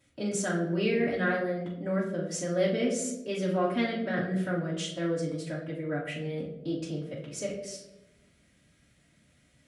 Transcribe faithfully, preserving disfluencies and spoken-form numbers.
In Sangweir, an island north of Celebes, is a volcanic mountain from which there was a destructive eruption in eighteen fifty-six.